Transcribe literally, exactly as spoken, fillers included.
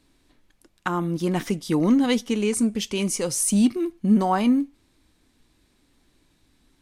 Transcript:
Ähm, je nach Region, habe ich gelesen, bestehen sie aus sieben, neun